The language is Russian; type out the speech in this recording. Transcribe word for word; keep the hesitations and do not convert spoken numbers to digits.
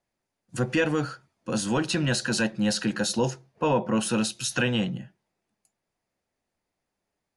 Во-первых, позвольте мне сказать несколько слов по вопросу распространения.